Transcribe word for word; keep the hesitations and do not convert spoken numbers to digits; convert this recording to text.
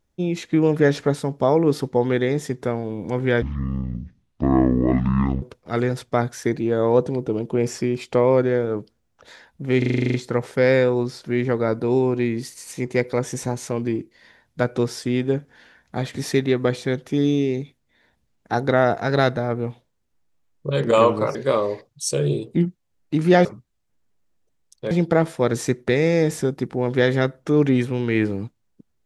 Acho que uma viagem para São Paulo, eu sou palmeirense, então uma viagem Para o Allianz. Allianz Parque seria ótimo também conhecer história, ver os troféus, ver jogadores, sentir aquela sensação de, da torcida. Acho que seria bastante agra- agradável, Legal, digamos cara, assim. legal. Isso aí. E, e viagem É, para fora, você pensa, tipo, uma viagem a turismo mesmo.